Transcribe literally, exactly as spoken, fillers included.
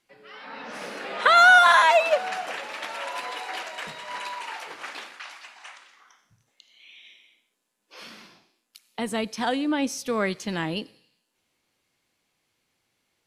Hi! As I tell you my story tonight,